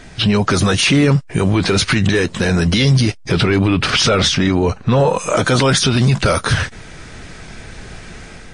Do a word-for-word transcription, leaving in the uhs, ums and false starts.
у него казначеем, и он будет распределять, наверное, деньги, которые будут в царстве его. Но оказалось, что это не так.